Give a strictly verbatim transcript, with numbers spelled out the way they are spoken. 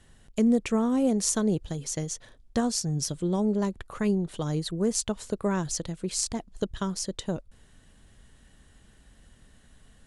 In the dry and sunny places, dozens of long-legged crane flies whizzed off the grass at every step the passer took.